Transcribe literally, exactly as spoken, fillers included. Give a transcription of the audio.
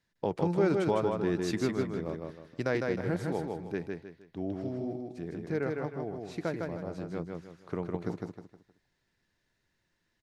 어, 평소에도 좋아하는데 지금은 내가 이 나이 때는 할 수가 없는데 노후 이제 은퇴를 하고 시간이 많아지면 그런 거 계속 계속